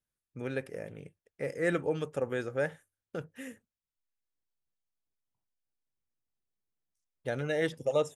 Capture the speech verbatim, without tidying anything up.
بيقول لك يعني اقلب ام الترابيزه، فاهم؟ يعني انا عشت خلاص